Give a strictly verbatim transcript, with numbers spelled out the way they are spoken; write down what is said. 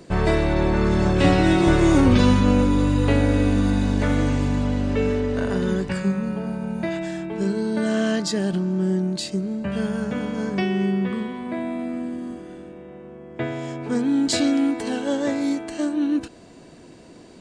Aku belajar mencintaimu, mencintai tanpa